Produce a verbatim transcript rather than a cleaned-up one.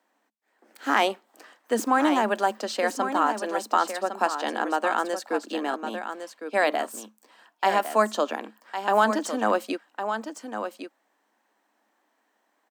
Hi. This morning Hi. I would like to share this some thoughts in like response to, to a question a mother on this group emailed me. Here it is. Me. I have four children. I, have I wanted four to children. know if you I wanted to know if you